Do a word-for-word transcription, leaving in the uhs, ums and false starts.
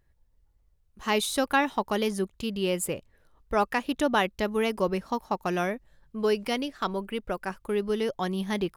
ভাষ্যকাৰসকলে যুক্তি দিয়ে যে প্ৰকাশিত বাৰ্তাবোৰে গৱেষকসকলৰ বৈজ্ঞানিক সামগ্ৰী প্ৰকাশ কৰিবলৈ অনীহা দেখুৱায়।